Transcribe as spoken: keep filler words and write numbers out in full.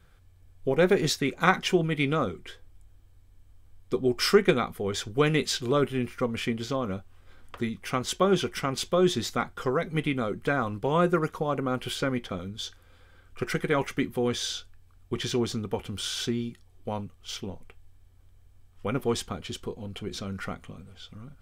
whatever is the actual MIDI note that will trigger that voice when it's loaded into Drum Machine Designer, the transposer transposes that correct MIDI note down by the required amount of semitones to trigger the Ultrabeat voice, which is always in the bottom C one slot, when a voice patch is put onto its own track like this. All right?